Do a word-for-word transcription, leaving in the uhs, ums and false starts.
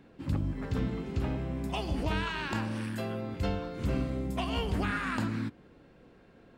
Oh, why?